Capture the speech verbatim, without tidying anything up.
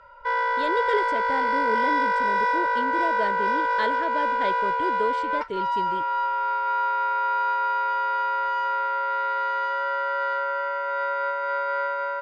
ఎన్నికల చట్టాలను ఉల్లంఘించినందుకు ఇందిరాగాంధీని అలహాబాద్ హైకోర్టు దోషిగా తేల్చింది.